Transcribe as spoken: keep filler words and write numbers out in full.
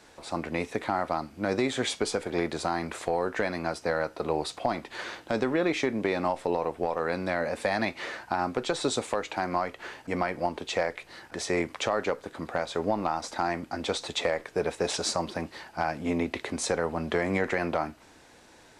underneath the caravan. Now these are specifically designed for draining as they're at the lowest point. Now there really shouldn't be an awful lot of water in there, if any, um, but just as a first time out you might want to check to see, charge up the compressor one last time, and just to check that if this is something uh, you need to consider when doing your drain down.